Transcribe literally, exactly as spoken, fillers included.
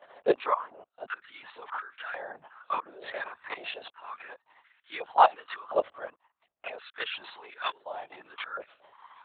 and drawing a piece of curved iron out of his capacious pocket, he applied it to a hoof print conspicuously outlined in the turf.